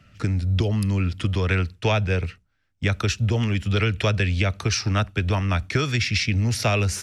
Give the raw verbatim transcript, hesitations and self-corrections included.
când domnul Tudorel Toader, i-a căș, domnului Tudorel Toader i-a cășunat pe doamna Kövesi și nu s-a lăsat